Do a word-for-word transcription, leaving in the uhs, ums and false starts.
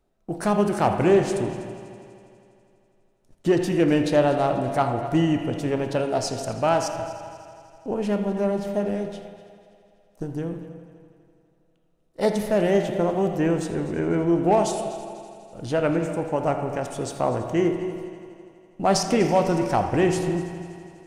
O cabo do cabresto, que antigamente era na, no carro-pipa, antigamente era na cesta básica, hoje a maneira é diferente, entendeu? É diferente, pelo amor de Deus. Eu, eu, eu gosto, geralmente, de concordar com o que as pessoas falam aqui, mas quem volta de cabresto